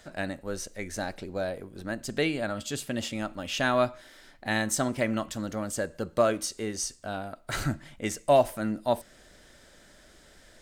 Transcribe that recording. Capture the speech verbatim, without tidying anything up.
and it was exactly where it was meant to be. And I was just finishing up my shower, and someone came, knocked on the door and said, the boat is uh, is off and off.